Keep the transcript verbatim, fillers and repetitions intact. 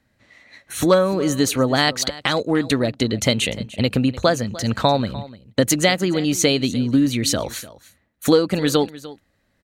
Flow is this relaxed, outward-directed attention, and it can be pleasant and calming. That's exactly when you say that you lose yourself. Flow can result